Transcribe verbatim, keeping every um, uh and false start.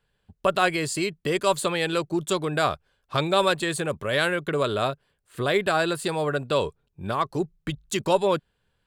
కుప్ప తాగేసి టేకాఫ్ సమయంలో కూర్చోకుండా హంగామా చేసిన ప్రయాణికుడి వల్ల ఫ్లైట్ ఆలస్యమవడంతో నాకు పిచ్చి కోపం వ